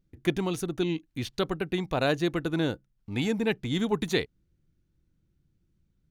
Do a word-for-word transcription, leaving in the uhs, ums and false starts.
Cricket മത്സരത്തിൽ ഇഷ്ടപ്പെട്ട team പരാജയപ്പെട്ടതിന് നീയെന്തിനാ TV. പൊട്ടിച്ചേ?